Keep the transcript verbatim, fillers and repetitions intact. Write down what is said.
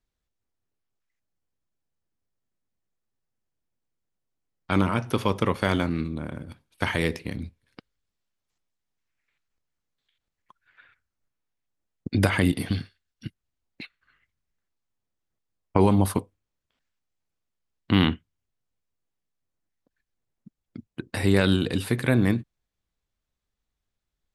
انا قعدت فتره فعلا آه، في حياتي يعني. ده حقيقي. هو المفروض. امم هي ال- الفكره ان انت